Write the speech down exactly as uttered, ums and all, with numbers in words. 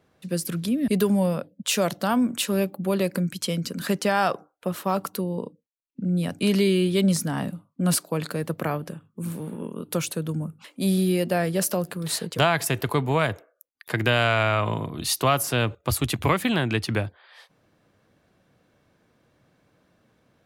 тебя с другими. И думаю, черт, там человек более компетентен. Хотя по факту нет. Или я не знаю, насколько это правда, в то, что я думаю. И да, я сталкиваюсь с этим. Да, кстати, такое бывает. Когда ситуация, по сути, профильная для тебя,